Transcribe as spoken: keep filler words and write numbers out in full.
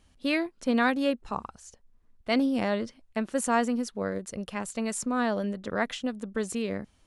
Here Thénardier paused. Then he added, emphasizing his words and casting a smile in the direction of the brazier,